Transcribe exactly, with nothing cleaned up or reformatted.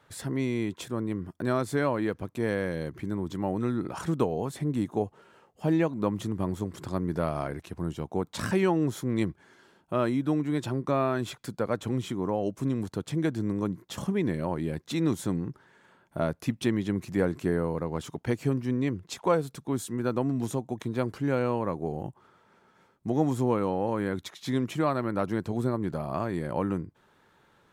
삼이칠오님 안녕하세요. 예, 밖에 비는 오지만 오늘 하루도 생기 있고 활력 넘치는 방송 부탁합니다. 이렇게 보내주셨고 차영숙님 아, 이동 중에 잠깐씩 듣다가 정식으로 오프닝부터 챙겨 듣는 건 처음이네요. 예, 찐 웃음 아, 딥재미 좀 기대할게요 라고 하시고 백현주님 치과에서 듣고 있습니다. 너무 무섭고 긴장 풀려요 라고. 뭐가 무서워요. 예, 지금 치료 안 하면 나중에 더 고생합니다. 예, 얼른